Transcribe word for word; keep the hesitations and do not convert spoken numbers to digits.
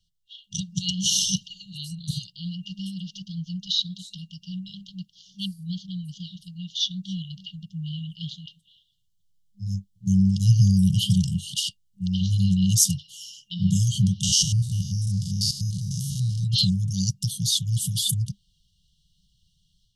انت تعرف تنظيم الشنطة بتاعتك؟ هل بقى انت بتسيب مثلا مساحة فاضية في الشنطة ولا بتحب تملاها للآخر؟ بملاها للآخر الآخر بملاها للآخر بحب الشنطة بحب التفاصيل في الشنطة.